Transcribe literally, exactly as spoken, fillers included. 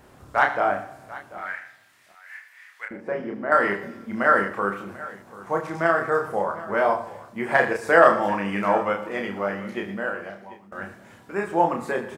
Back die. Back die. When you say you marry, you marry a person, what'd you marry her for? Well, you had the ceremony, you know, but anyway, you didn't marry that woman. But this woman said